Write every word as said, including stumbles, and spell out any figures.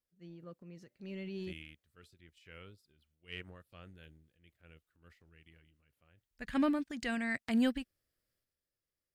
the local music community. The diversity of shows is way more fun than any kind of commercial radio you might find. Become a monthly donor and you'll be